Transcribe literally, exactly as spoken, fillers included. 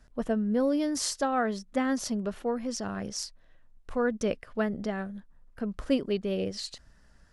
with a million stars dancing before his eyes. Poor Dick went down, completely dazed.